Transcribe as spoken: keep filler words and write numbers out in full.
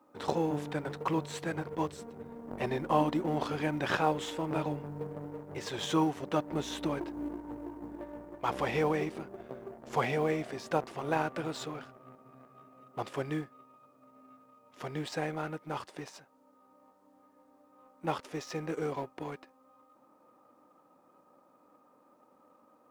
Het golft en het klotst en het botst. En in al die ongeremde chaos van waarom is er zoveel dat me stoort. Maar voor heel even, voor heel even is dat van latere zorg. Want voor nu, voor nu zijn we aan het nachtvissen. Nachtvissen in de Europoort.